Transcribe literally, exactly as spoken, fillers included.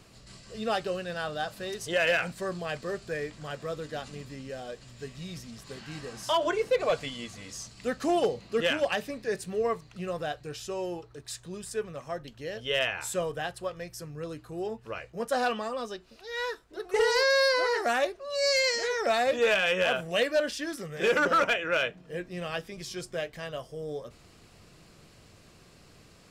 you know, I go in and out of that phase. Yeah, yeah. And for my birthday, my brother got me the uh, the Yeezys, the Adidas. Oh, what do you think about the Yeezys? They're cool. They're yeah. cool. I think that it's more of, you know, that they're so exclusive and they're hard to get. Yeah. So that's what makes them really cool. Right. Once I had them on, I was like, yeah, they're cool. They're all right. Yeah, they're all right. Yeah, yeah. I have way better shoes than this. right, right. It, you know, I think it's just that kind of whole